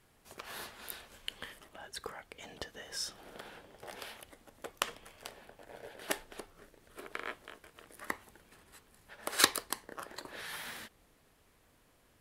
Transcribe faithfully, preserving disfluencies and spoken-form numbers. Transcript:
Let's crack into this.